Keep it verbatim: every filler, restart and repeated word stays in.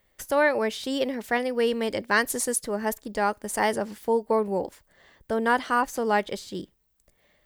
store where she in her friendly way made advances to a husky dog the size of a full-grown wolf, though not half so large as she.